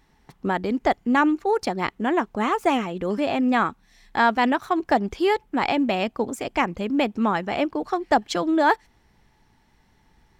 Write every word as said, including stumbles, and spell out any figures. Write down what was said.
mà đến tận năm phút chẳng hạn, nó là quá dài đối với em nhỏ. À, và nó không cần thiết, và em bé cũng sẽ cảm thấy mệt mỏi và em cũng không tập trung nữa.